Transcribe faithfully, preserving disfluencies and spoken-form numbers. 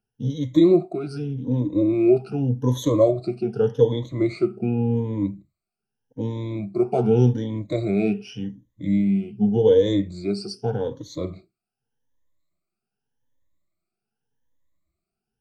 E, e tem uma coisa, um, um outro profissional que tem que entrar, que é alguém que mexa com, com propaganda em internet e Google Ads e essas paradas, sabe?